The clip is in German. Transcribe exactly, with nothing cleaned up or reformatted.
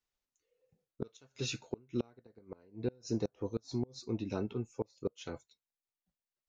Wirtschaftliche Grundlage der Gemeinde sind der Tourismus und die Land- und Forstwirtschaft.